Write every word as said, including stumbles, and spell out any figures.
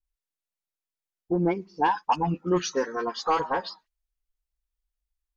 Comença amb un clúster de les cordes